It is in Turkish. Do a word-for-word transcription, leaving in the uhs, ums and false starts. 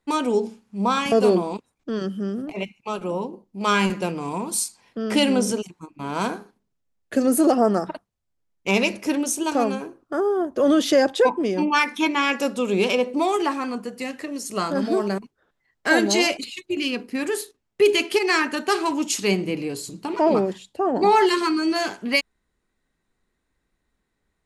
Marul, Marul. maydanoz, Hı hı. evet marul, maydanoz, Hı hı. kırmızı lahana. Kırmızı lahana. Evet kırmızı Tamam. lahana. Ha, onu şey yapacak mıyım? Bunlar kenarda duruyor. Evet mor lahana da diyor kırmızı Hı lahana, mor hı. lahana. Tamam. Önce şöyle yapıyoruz. Bir de kenarda da havuç rendeliyorsun tamam mı? Havuç. Tamam. Mor lahananı